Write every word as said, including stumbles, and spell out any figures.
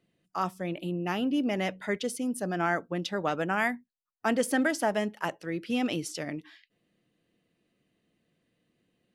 offering a ninety minute purchasing seminar winter webinar on December seventh at three p.m. Eastern.